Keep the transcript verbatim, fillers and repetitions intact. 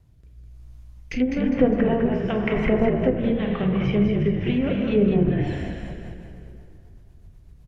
Climas templados, aunque se adapta bien a condiciones de frío y heladas.